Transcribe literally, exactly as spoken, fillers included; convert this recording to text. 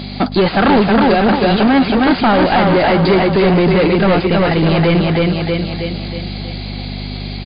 Ya seru juga pasti, cuman cuman selalu ada aja itu yang beda gitu loh setiap harinya dan dan